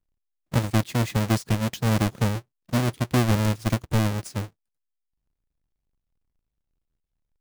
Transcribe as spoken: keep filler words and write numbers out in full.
Odwrócił się błyskawicznym ruchem i utopił we mnie wzrok pająca.